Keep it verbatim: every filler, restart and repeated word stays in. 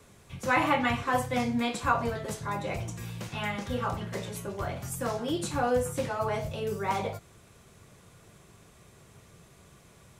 So I had my husband, Mitch, help me with this project, and he helped me purchase the wood. So we chose to go with a red